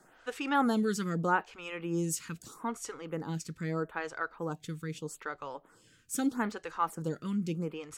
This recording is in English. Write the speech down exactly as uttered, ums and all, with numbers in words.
The female members of our Black communities have constantly been asked to prioritize our collective racial struggle, sometimes at the cost of their own dignity and